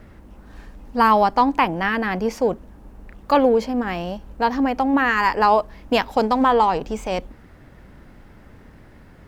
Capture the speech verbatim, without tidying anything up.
เราอะต้องแต่งหน้านานที่สุดก็รู้ใช่ไหมแล้วทำไมต้องมาล่ะแล้วเนี่ยคนต้องมารออยู่ที่เซต